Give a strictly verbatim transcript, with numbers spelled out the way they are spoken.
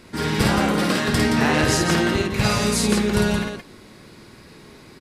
Hasn't it come to the